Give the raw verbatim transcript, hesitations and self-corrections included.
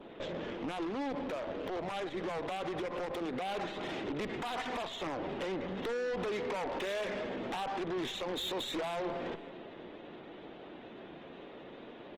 na luta por mais igualdade de oportunidades e de participação em toda e qualquer atribuição social